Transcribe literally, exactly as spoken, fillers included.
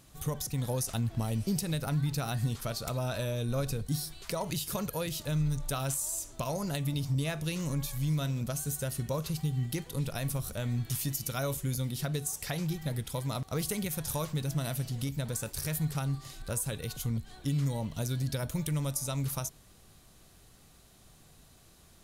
Props gehen raus an meinen Internetanbieter an. Nee, Quatsch. Aber äh, Leute, ich glaube, ich konnte euch ähm, das Bauen ein wenig näher bringen und wie man, was es da für Bautechniken gibt und einfach ähm, die vier zu drei Auflösung. Ich habe jetzt keinen Gegner getroffen, aber ich denke, ihr vertraut mir, dass man einfach die Gegner besser treffen kann. Das ist halt echt schon enorm. Also die drei Punkte nochmal zusammengefasst.